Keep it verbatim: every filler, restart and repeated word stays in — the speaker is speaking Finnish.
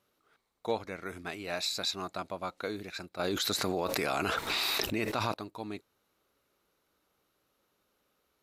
kohderyhmä iässä, sanotaanpa vaikka yhdeksän- tai yksitoistavuotiaana, niin tahaton komikko